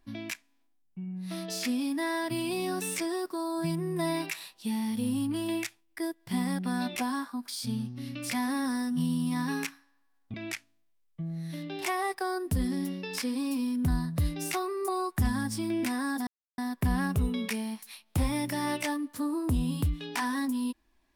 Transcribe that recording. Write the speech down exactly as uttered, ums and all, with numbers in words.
시나리오 쓰고 있네. 예림이 급해봐봐. 혹시 장이야? 백 원 들지마. 손모가지 날아가 본 게 배가 단풍이 아니